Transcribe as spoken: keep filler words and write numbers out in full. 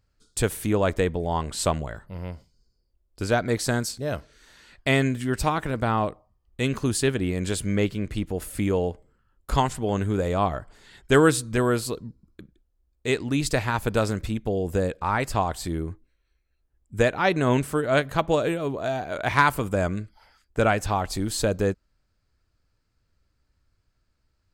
to feel like they belong somewhere. Mm-hmm. Does that make sense? Yeah. And you're talking about inclusivity and just making people feel comfortable in who they are. There was there was at least a half a dozen people that I talked to that I'd known for a couple of, you know, uh, half of them that I talked to said that